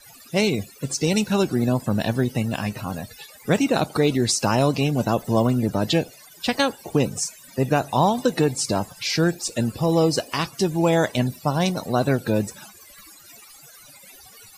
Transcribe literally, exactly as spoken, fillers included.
Hey, it's Danny Pellegrino from Everything Iconic. Ready to upgrade your style game without blowing your budget? Check out Quince. They've got all the good stuff, shirts and polos, activewear, and fine leather goods,